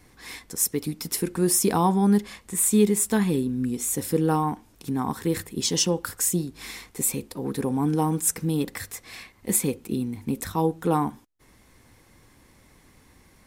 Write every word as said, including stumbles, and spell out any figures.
Das bedeutet für gewisse Anwohner, dass sie ihr Daheim müssen verlassen müssen. Die Nachricht war ein Schock. Das hat auch der Roman Lanz gemerkt. Es hat ihn nicht kalt gelassen.